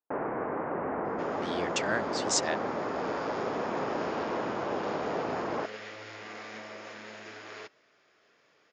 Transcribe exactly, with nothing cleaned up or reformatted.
Be your turns, he said.